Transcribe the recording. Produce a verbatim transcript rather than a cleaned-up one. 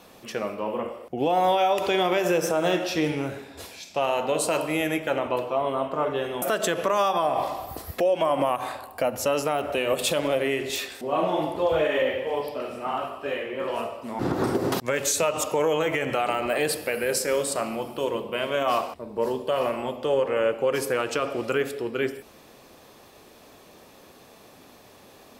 Biće nam dobro. Uglavnom ovaj auto ima veze sa nečim šta do sad nije nikad na Balkanu napravljeno. Ostaće prava pomama kad saznate o čemu je riječ. Uglavnom to je, ko što znate, vjerojatno već sad skoro legendaran S pedeset osam motor od B M W-a. Brutalan motor, koriste ga čak u driftu. U drift.